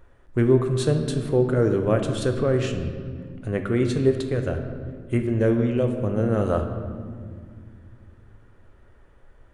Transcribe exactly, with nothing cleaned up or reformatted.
We will consent to forego the right of separation and agree to live together, even though we love one another.